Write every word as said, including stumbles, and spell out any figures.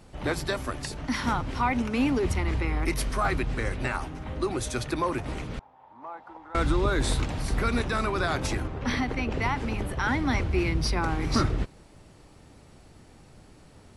There's a difference. Uh, pardon me, Lieutenant Baird. It's Private Baird now. Loomis just demoted me. My congratulations. Couldn't have done it without you. I think that means I might be in charge. Huh.